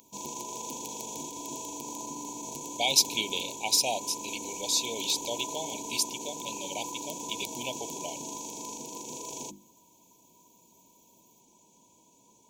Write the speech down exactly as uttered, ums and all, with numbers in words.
Va escriure assaigs de divulgació històrica, artística, etnogràfica i de cuina popular.